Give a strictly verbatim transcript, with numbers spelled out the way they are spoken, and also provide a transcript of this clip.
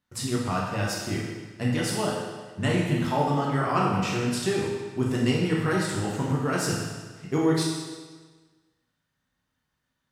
It's in your podcast queue. And guess what? Now you can call them on your auto insurance too, with the Name Your Price tool from Progressive. It works